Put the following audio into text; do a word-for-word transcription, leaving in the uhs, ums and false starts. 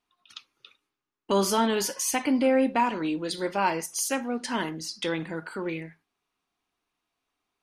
Bolzano's secondary battery was revised several times during her career.